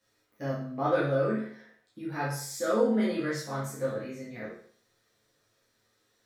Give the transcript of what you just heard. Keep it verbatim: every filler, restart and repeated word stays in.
the mother load. You have so many responsibilities in your